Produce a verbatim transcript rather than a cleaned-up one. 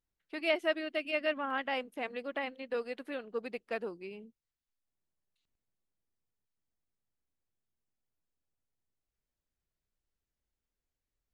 क्योंकि ऐसा भी होता है कि अगर वहां टाइम फैमिली को टाइम नहीं दोगे तो फिर उनको भी दिक्कत होगी।